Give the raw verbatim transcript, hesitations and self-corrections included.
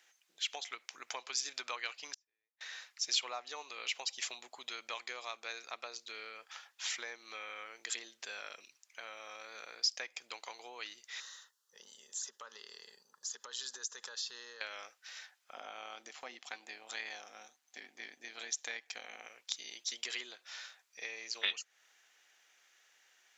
je pense que le, le point positif de Burger King, c'est sur la viande. Je pense qu'ils font beaucoup de burgers à base, à base de flame euh, grilled euh, euh, steak. Donc en gros, ils, ils, c'est pas les, c'est pas juste des steaks hachés. Euh, euh, des fois, ils prennent des vrais, euh, des, des, des vrais steaks euh, qui, qui grillent. Et ils ont.